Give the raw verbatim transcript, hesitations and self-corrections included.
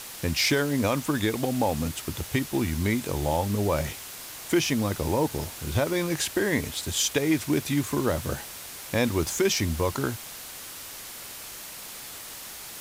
and sharing unforgettable moments with the people you meet along the way. Fishing like a local is having an experience that stays with you forever. And with Fishing Booker,